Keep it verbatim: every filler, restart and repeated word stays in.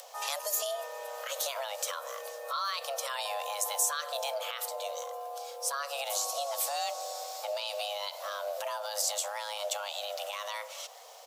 Empathy? I can't really tell that. All I can tell you is that Saki didn't have to do that. Saki could have just eaten the food, and maybe that um, bonobos just really enjoy eating together.